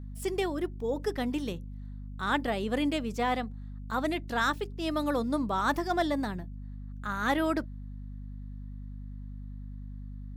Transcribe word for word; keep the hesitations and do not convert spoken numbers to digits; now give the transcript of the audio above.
ബസിന്റെ ഒരു പോക്ക് കണ്ടില്ലേ? ആ ഡ്രൈവറിന്റെ വിചാരം അവന് ട്രാഫിക് നിയമങ്ങളൊന്നും ബാധകമല്ലെന്നാണ്. ആരോടും